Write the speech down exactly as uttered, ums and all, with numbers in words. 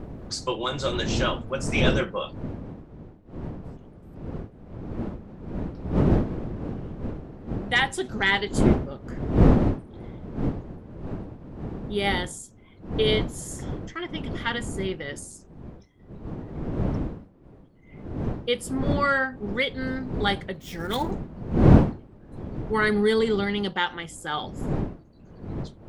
but one's on the shelf. What's the other book? That's a gratitude book. Yes, it's, I'm trying to think of how to say this. It's more written like a journal where I'm really learning about myself.